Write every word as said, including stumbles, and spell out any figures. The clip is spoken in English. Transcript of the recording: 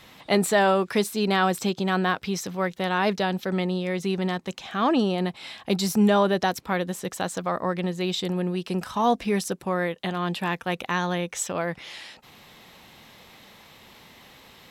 And so Christy now is taking on that piece of work that I've done for many years, even at the county. And I just know that that's part of the success of our organization when we can call peer support and On Track like Alex or